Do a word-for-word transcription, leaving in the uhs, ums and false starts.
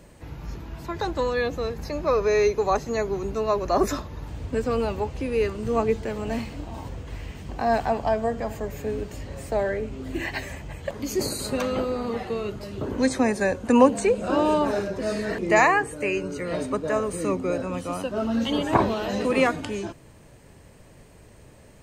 설탕 덩어리라서 친구가 왜 이거 마시냐고 운동하고 나서. 근데 저는 먹기 위해 운동하기 때문에 I, I, I work out for food. Sorry. This is so good. Which one is it? The mochi? Oh, that's dangerous, but that looks so good. Oh my god. And you know what? Teriyaki.